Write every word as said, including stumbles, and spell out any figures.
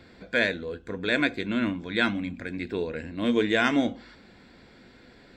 Appello. Il problema è che noi non vogliamo un imprenditore, noi vogliamo